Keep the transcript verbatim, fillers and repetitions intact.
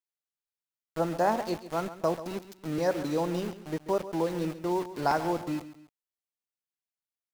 From there it runs southeast near Lioni before flowing into Lago di